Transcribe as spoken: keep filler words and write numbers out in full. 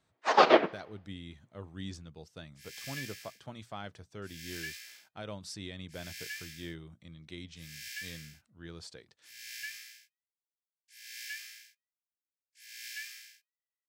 that would be a reasonable thing. But twenty to twenty-five to thirty years, I don't see any benefit for you in engaging in real estate.